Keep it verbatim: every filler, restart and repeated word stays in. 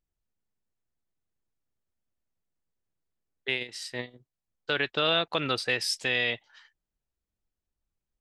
Sí, sí. Sobre todo cuando se este